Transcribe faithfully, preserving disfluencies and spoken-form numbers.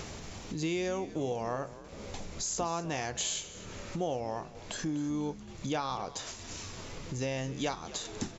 There were so much more to yacht than yacht.